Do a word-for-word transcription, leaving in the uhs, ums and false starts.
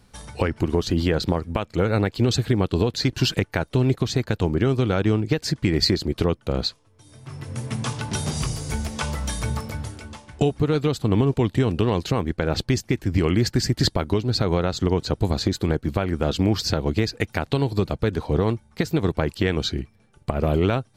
Ο Υπουργός Υγείας Μαρκ Μπάτλερ ανακοίνωσε χρηματοδότηση ύψους εκατόν είκοσι εκατομμυρίων δολαρίων για τις υπηρεσίες μητρότητας. Ο πρόεδρος των ΗΠΑ, Ντόναλντ Τραμπ, υπερασπίστηκε τη διολίσθηση της παγκόσμιας αγοράς λόγω της απόφασής του να επιβάλλει δασμούς στις αγωγές εκατόν ογδόντα πέντε χωρών και στην Ευρωπαϊκή Ένωση. Παράλληλα,